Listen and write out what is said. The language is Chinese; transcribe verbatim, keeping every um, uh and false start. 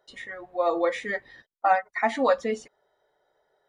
其实我我是呃，还是我最喜